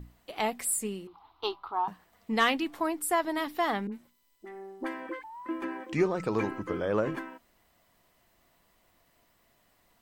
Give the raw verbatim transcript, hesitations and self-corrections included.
X C Acra ninety point seven F M. Do you like a little ukulele?